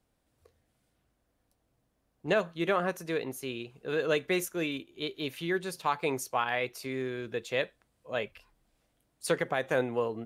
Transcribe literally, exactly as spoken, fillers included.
No, you don't have to do it in C. Like, basically, if you're just talking S P Y to the chip, like, CircuitPython will